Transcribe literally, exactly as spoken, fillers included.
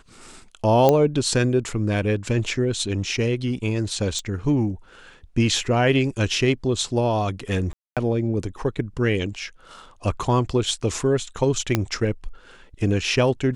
All are descended from that adventurous and shaggy ancestor who, bestriding a shapeless log and paddling with a crooked branch, accomplished the first coasting trip in a sheltered